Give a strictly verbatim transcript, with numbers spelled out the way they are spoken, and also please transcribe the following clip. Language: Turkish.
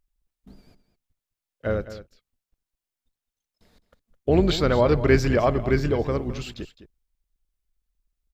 Evet. Onun dışında ne vardı? Brezilya. Abi Brezilya o kadar ucuz ki.